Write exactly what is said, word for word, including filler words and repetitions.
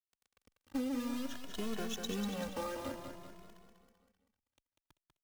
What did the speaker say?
День рождения Вали.